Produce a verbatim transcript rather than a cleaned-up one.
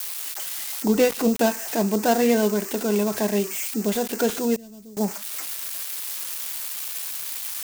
Gure hezkuntza kanpotarrei edo bertoko elebakarrei inposatzeko eskubidea badugu?